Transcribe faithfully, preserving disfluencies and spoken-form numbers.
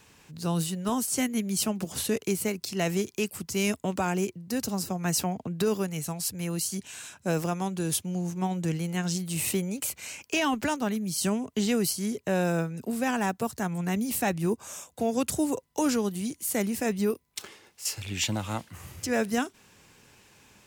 Dans une ancienne émission, pour ceux et celles qui l'avaient écouté, on parlait de transformation, de renaissance, mais aussi euh, vraiment de ce mouvement de l'énergie du phénix. Et en plein dans l'émission, j'ai aussi euh, ouvert la porte à mon ami Fabio, qu'on retrouve aujourd'hui. Salut Fabio. Salut Janara. Tu vas bien ?